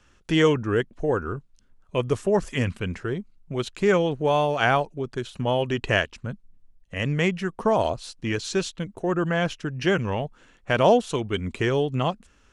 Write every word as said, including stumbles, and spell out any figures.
Theodoric Porter, of the fourth Infantry, was killed while out with a small detachment, and Major Cross, the assistant quartermaster general, had also been killed not